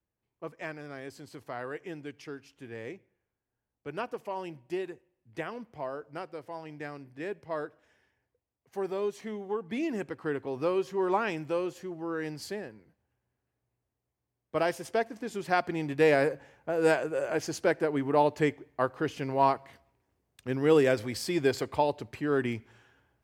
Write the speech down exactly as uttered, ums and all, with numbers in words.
of Ananias and Sapphira in the church today, but not the falling dead down part, not the falling down dead part for those who were being hypocritical, those who were lying, those who were in sin. But I suspect if this was happening today, I, uh, I suspect that we would all take our Christian walk and really, as we see this, a call to purity